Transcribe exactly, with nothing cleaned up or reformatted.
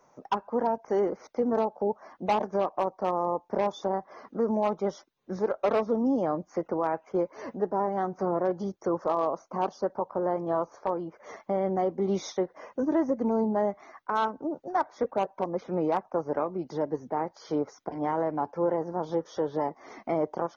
akurat w tym roku bardzo o to proszę, by młodzież, rozumiejąc sytuację, dbając o rodziców, o starsze pokolenie, o swoich najbliższych, zrezygnujmy, a na przykład pomyślmy, jak to zrobić, żeby zdać wspaniale maturę, zważywszy, że troszkę